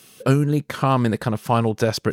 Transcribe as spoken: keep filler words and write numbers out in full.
only come in the kind of final desperate